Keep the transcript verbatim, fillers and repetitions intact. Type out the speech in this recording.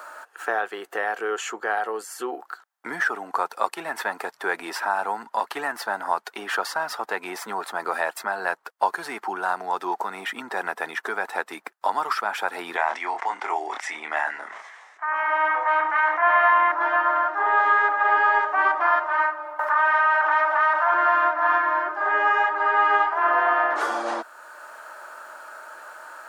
felvételről sugározzuk. Műsorunkat a kilencvenkettő egész három, a kilencvenhat és a száz hat egész nyolc megahertz mellett a középhullámú adókon és interneten is követhetik a marosvásárhelyi rádió pont ro címen.